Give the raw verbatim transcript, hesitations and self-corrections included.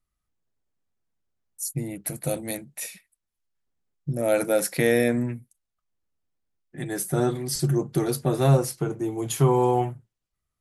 Sí, totalmente. La verdad es que mm, en estas rupturas pasadas perdí mucho,